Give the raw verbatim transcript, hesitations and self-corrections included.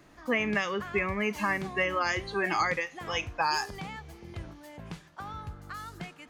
claim that was the only time they lied to an artist like that.